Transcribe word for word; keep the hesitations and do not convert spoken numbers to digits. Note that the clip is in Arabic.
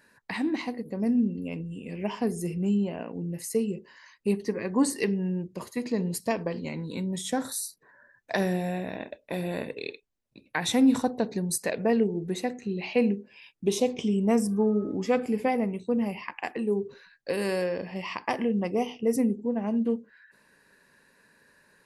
أهم حاجة كمان يعني الراحة الذهنية والنفسية، هي بتبقى جزء من التخطيط للمستقبل. يعني إن الشخص آه آه عشان يخطط لمستقبله بشكل حلو، بشكل يناسبه، وشكل فعلا يكون هيحقق له آه هيحقق له النجاح، لازم يكون عنده